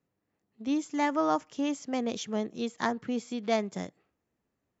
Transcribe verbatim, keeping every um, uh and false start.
this level of case management is unprecedented